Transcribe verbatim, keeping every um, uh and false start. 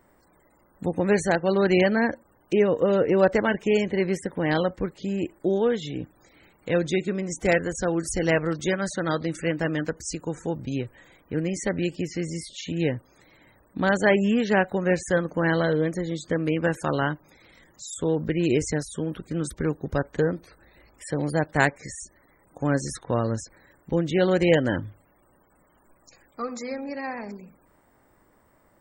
Vou conversar com a Lorena. Eu, eu até marquei a entrevista com ela porque hoje é o dia que o Ministério da Saúde celebra o Dia Nacional do Enfrentamento à Psicofobia. Eu nem sabia que isso existia. Mas aí, já conversando com ela antes, a gente também vai falar sobre esse assunto que nos preocupa tanto, que são os ataques com as escolas. Bom dia, Lorena. Bom dia, Miralli.